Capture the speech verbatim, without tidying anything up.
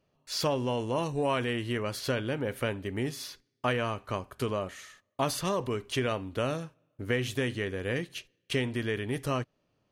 sallallahu aleyhi ve sellem Efendimiz ayağa kalktılar. Ashab-ı kiram da vecde gelerek kendilerini takip